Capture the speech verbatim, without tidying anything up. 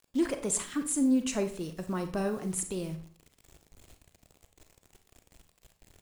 Look at this handsome new trophy of my bow and spear.